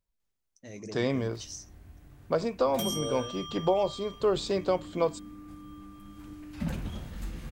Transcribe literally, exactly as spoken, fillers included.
É, Grêmio Tem mesmo. Corinthians. Mas então, Mas amigão, é... que, que bom assim, torcer então pro final de